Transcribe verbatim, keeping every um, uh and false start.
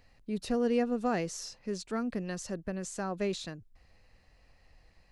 Utility of a vice, his drunkenness had been his salvation.